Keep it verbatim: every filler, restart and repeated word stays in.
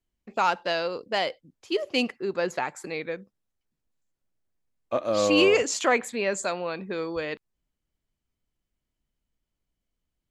thought though that do you think Ubah's vaccinated? Uh-oh. She strikes me as someone who would